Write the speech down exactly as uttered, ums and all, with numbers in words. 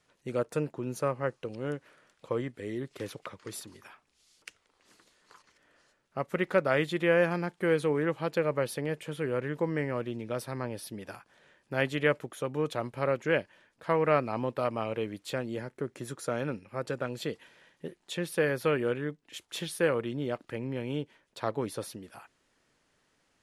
이 같은 군사 활동을 거의 매일 계속하고 있습니다. 아프리카 나이지리아의 한 학교에서 오일 화재가 발생해 최소 열일곱 명의 어린이가 사망했습니다. 나이지리아 북서부 잠파라주의 카우라 나모다 마을에 위치한 이 학교 기숙사에는 화재 당시 칠 세에서 십칠 세 어린이 약 백 명이 자고 있었습니다.